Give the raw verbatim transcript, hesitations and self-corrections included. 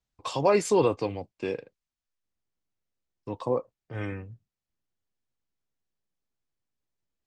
かわいそうだと思って、そうかわ、うん。